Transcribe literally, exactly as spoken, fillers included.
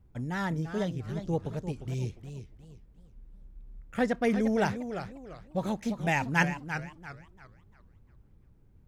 หน้านี้ก็ยังเห็นตัวปกติดีใครจะไปรู้ล่ะว่าเขาคิดแบบนั้น